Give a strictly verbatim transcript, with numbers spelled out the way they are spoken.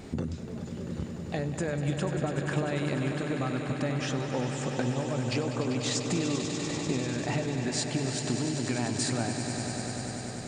And um, you talk about the clay, and you talk about the potential of uh, Novak Djokovic still uh, having the skills to win the Grand Slam.